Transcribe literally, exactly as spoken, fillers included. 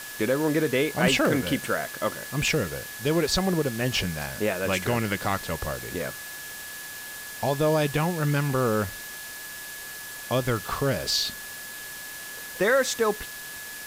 Did everyone get a date? I'm I sure couldn't keep track. Okay. I'm sure of it. They would. Someone would have mentioned that. Yeah, that's Like true. Going to the cocktail party. Yeah. Although I don't remember other Chris. There are still...